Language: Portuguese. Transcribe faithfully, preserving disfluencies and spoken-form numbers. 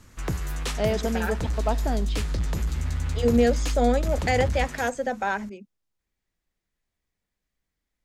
É, eu de também Barbie. gostava bastante. E o meu sonho era ter a casa da Barbie.